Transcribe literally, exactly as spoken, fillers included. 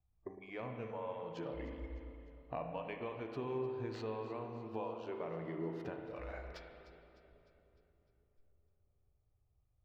میان ما جاری، اما نگاه تو هزاران واژه برای گفتن دارد.